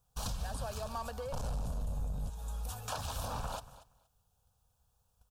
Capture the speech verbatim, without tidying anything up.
That's why your mama did.